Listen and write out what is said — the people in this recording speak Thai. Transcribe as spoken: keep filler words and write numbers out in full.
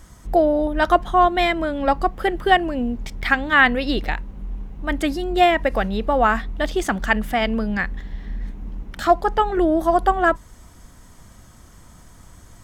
กูแล้วก็พ่อแม่มึงแล้วก็เพื่อนๆมึงทั้งงานไว้อีกอะมันจะยิ่งแย่ไปกว่านี้ปะวะแล้วที่สำคัญแฟนมึงอะเขาก็ต้องรู้เขาก็ต้องรับ